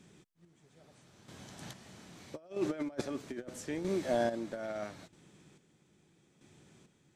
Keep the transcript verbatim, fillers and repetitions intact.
Well, by myself, Tirath Singh, and uh,